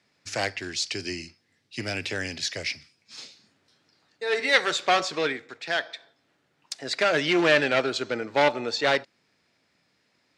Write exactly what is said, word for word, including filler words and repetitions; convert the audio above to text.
factors to the humanitarian discussion. Yeah, the idea of responsibility to protect is kind of the U N and others have been involved in this. The idea